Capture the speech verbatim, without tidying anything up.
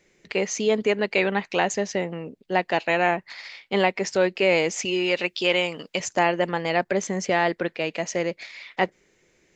Que sí entiendo que hay unas clases en la carrera en la que estoy que sí requieren estar de manera presencial porque hay que hacer